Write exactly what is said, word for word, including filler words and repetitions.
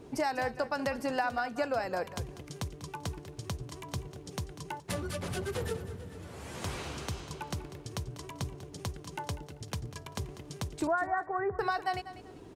જે એલર્ટ તો પંદર જિલ્લામાં યલો એલર્ટ. ચુવાડિયા કોળી સમાજના